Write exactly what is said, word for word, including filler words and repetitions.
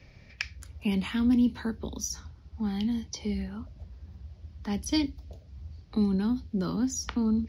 And how many purples? One, two, that's it. Uno, dos, un.